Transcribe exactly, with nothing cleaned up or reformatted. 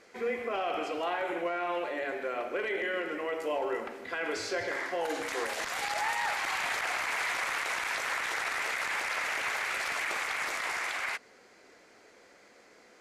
Glee Club is alive and well and uh, living here in the North Ballroom, kind of a second home for us.